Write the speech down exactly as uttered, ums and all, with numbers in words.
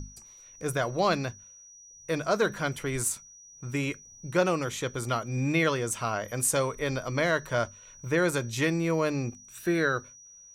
is that, one, in other countries, the gun ownership is not nearly as high. And so in America, there is a genuine fear